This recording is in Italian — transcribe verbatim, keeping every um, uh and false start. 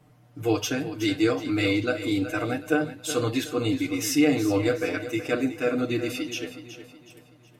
Voce, video, mail, internet sono disponibili sia in luoghi aperti che all'interno di edifici.